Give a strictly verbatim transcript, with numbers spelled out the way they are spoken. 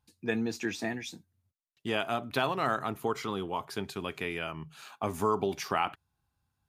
than Mister Sanderson. Yeah, uh, Dalinar unfortunately walks into like a um a verbal trap.